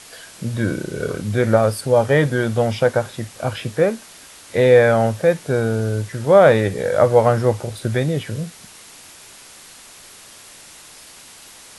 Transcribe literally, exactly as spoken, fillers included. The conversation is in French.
de, de la soirée de, dans chaque archi- archipel. Et euh, en fait, euh, tu vois, et avoir un jour pour se baigner, tu vois.